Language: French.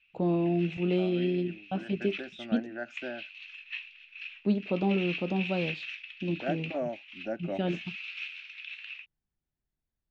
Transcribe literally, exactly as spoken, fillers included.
qu'on Ah voulait oui, pas vous avez fêter tout fêté de son suite. anniversaire. Oui, pendant le pendant le voyage, donc heu, D'accord, de d'accord. faire les